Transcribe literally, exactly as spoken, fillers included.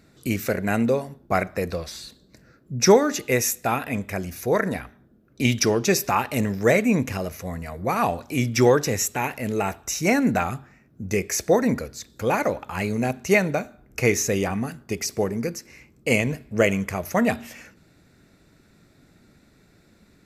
y Fernando, parte dos. George está en California. Y George está en Redding, California. ¡Wow! Y George está en la tienda Dick's Sporting Goods. Claro, hay una tienda que se llama Dick's Sporting Goods en Redding, California.